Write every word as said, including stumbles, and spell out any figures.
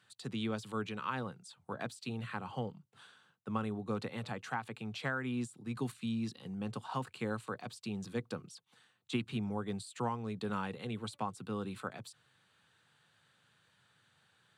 to the U S Virgin Islands, where Epstein had a home. The money will go to anti-trafficking charities, legal fees, and mental health care for Epstein's victims. J P Morgan strongly denied any responsibility for Epstein.